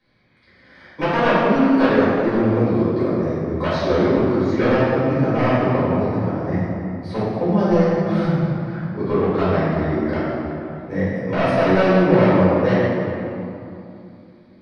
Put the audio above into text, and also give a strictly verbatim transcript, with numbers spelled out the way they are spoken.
まあ、ただ古くからやってるものにとってはね、昔はよくクジラが飛んでたなとか思いながらね、そこまで驚かないというか、ね、まあ幸いにもあのね、